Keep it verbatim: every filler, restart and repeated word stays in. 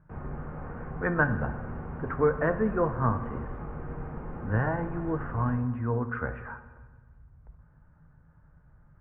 Remember that wherever your heart is, there you will find your treasure.